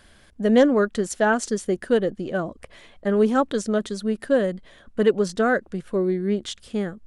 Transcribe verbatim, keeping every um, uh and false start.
The men worked as fast as they could at the elk, and we helped as much as we could, but it was dark before we reached camp.